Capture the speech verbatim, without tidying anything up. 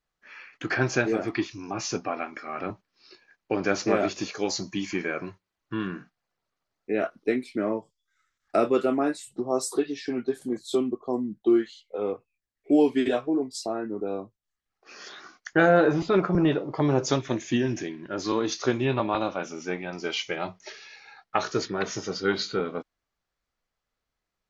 Du kannst ja einfach Ja. wirklich Masse ballern gerade und erstmal Ja, richtig groß und beefy werden. Hm. ja, denke ich mir auch. Aber da meinst du, du hast richtig schöne Definitionen bekommen durch äh, hohe Wiederholungszahlen oder? Äh, es ist so eine Kombina- Kombination von vielen Dingen. Also ich trainiere normalerweise sehr gern sehr schwer. Acht ist meistens das Höchste,